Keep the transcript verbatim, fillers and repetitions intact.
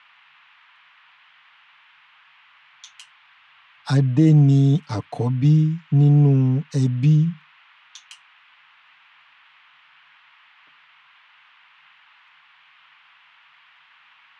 Adé ni àkọ́bí nínú ẹbí.